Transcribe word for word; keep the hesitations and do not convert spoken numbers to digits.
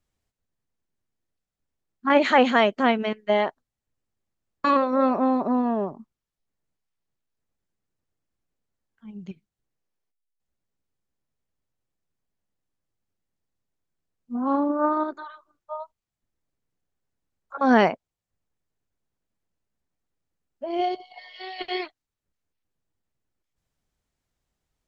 はいはいはい、対面で。うんうんうんうん。はいで。ああ、なるほど。はい。ええ